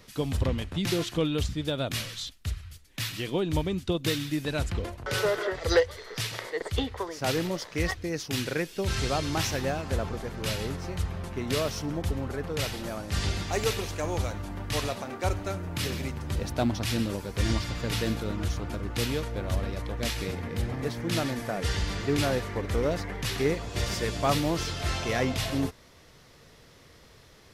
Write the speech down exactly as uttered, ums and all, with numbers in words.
comprometidos con los ciudadanos. Llegó el momento del liderazgo. Sabemos que este es un reto que va más allá de la propia ciudad de Elche, que yo asumo como un reto de la Comunidad Valenciana. Hay otros que abogan por la pancarta y el grito. Estamos haciendo lo que tenemos que hacer dentro de nuestro territorio, pero ahora ya toca que... Es fundamental, de una vez por todas, que sepamos que hay un